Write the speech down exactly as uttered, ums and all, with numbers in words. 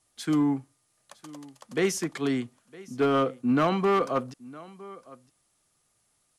to to basically the number of number of